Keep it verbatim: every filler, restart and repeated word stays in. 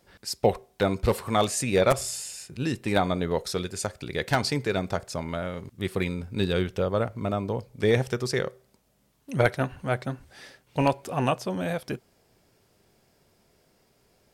sporten professionaliseras lite grann nu också, lite sakteliga. Kanske inte i den takt som eh, vi får in nya utövare, men ändå. Det är häftigt att se. Verkligen, verkligen. Och något annat som är häftigt?